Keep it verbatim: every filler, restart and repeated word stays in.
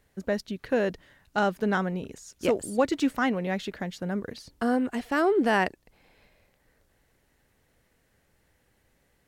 as best you could of the nominees. So yes. What did you find when you actually crunched the numbers? Um, I found that